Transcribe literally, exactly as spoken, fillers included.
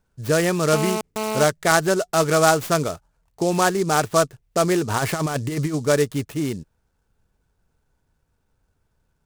जयम रवि र काजल अग्रवालसँग कोमालीमार्फत तमिल भाषामा डेब्यू गरेकी थिइन्।